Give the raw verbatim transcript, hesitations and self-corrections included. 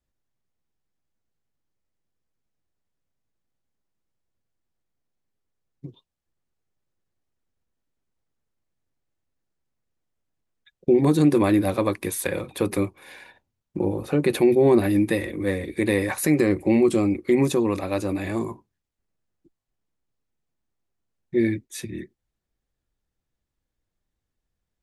공모전도 많이 나가봤겠어요. 저도 뭐 설계 전공은 아닌데 왜 의뢰 학생들 공모전 의무적으로 나가잖아요. 그치.